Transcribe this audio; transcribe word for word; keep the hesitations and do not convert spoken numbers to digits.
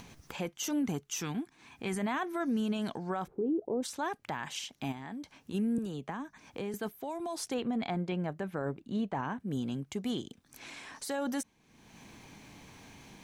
대충대충 is an adverb meaning roughly or slapdash, and 입니다 is the formal statement ending of the verb 이다, meaning to be. So this